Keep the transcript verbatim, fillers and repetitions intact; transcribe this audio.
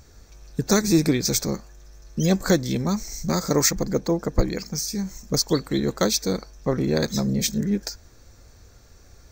Итак, здесь говорится, что необходима, да, хорошая подготовка поверхности, поскольку ее качество повлияет на внешний вид